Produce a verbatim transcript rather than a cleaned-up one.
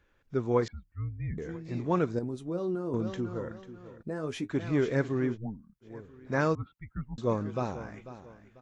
The voices drew near, and one of them was well known well to known her. To her. Now she could now hear she every word. Now the speakers were gone by.